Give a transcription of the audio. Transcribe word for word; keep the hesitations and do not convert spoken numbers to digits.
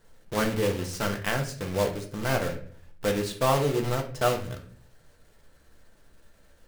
One day his son asked him what was the matter, but his father would not tell him.